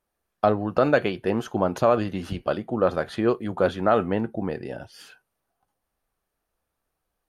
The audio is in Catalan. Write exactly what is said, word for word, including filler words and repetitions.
Al voltant d'aquell temps començava a dirigir pel·lícules d'acció i ocasionalment comèdies.